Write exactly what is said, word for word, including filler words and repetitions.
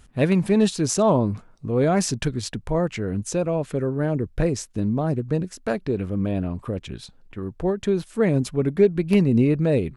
Having finished his song, Loaysa took his departure and set off at a rounder pace than might have been expected of a man on crutches, to report to his friends what a good beginning he had made.